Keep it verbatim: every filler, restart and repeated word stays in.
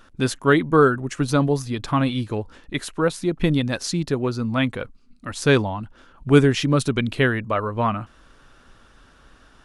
This great bird, which resembles the Etana eagle, expressed the opinion that Sita was in Lanka, or Ceylon, whither she must have been carried by Ravana.